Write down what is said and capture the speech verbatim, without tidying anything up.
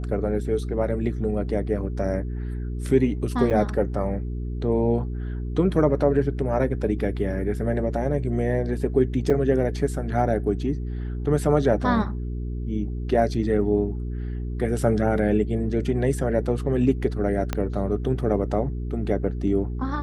करता हूँ, जैसे उसके बारे में लिख लूंगा क्या क्या होता है, फिर ही उसको हाँ याद हाँ। करता हूँ। तो तुम थोड़ा बताओ, जैसे तुम्हारा क्या तरीका क्या है? जैसे मैंने बताया ना कि मैं, जैसे कोई टीचर मुझे अगर अच्छे से समझा रहा है कोई चीज़, तो मैं समझ जाता हूँ हाँ कि क्या चीज़ है वो, कैसे समझा रहा है। लेकिन जो चीज़ नहीं समझ आता उसको मैं लिख के थोड़ा याद करता हूँ। तो तुम थोड़ा बताओ, तुम क्या करती हो? हाँ।